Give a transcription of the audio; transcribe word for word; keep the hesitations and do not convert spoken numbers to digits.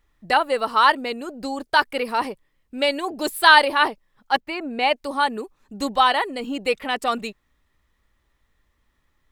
ਦਾ ਵਿਵਹਾਰ ਮੈਨੂੰ ਦੂਰ ਧੱਕ ਰਿਹਾ ਹੈ। ਮੈਨੂੰ ਗੁੱਸਾ ਆ ਰਿਹਾ ਹੈ ਅਤੇ ਮੈਂ ਤੁਹਾਨੂੰ ਦੁਬਾਰਾ ਨਹੀਂ ਦੇਖਣਾ ਚਾਹੁੰਦੀ!